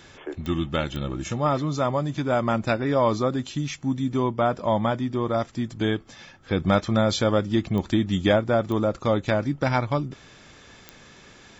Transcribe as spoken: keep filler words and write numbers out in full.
درود بر جناب عالی. شما از اون زمانی که در منطقه آزاد کیش بودید و بعد آمدید و رفتید به خدمتتون از شود یک نقطه دیگر در دولت کار کردید، به هر حال